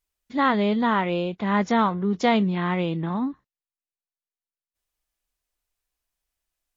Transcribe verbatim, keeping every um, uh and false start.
လှလဲလှတယ်ဒါကြောင့်လူကြိုက်များတယ်နော်